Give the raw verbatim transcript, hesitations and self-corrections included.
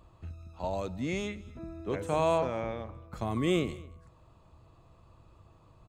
هادی دو تا کامی.